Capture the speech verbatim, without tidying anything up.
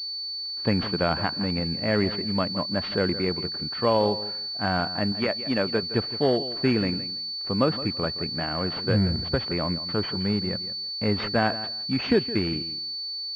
things that are happening in areas that you might not necessarily be able to control. Uh, and yet, you know, the default feeling for most people, I think now, is that, mm. especially on social media, is that you should be